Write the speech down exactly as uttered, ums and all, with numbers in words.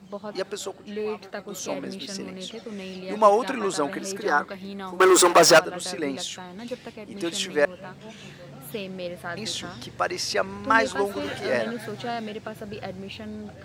e a pessoa continuava dos homens no silêncio. E uma outra ilusão que eles criaram, uma ilusão baseada no silêncio. Então eles tiveram isso que parecia mais longo do que era.